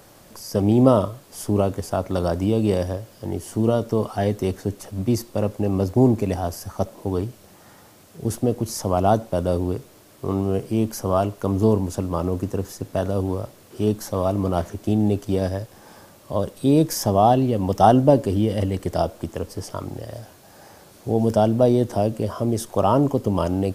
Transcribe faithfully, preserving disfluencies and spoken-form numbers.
ज़मीमा सूरा के साथ लगा दिया गया है, यानी सूरा तो आयत एक सौ छब्बीस पर अपने मज़मून के लिहाज से ख़त्म हो गई। उसमें कुछ सवालात पैदा हुए, उनमें एक सवाल कमज़ोर मुसलमानों की तरफ से पैदा हुआ, एक सवाल मुनाफिकीन ने किया है और एक सवाल या मुतालबा कहिए अहले किताब की तरफ से सामने आया। वो मुतालबा ये था कि हम इस कुरान को तो मानने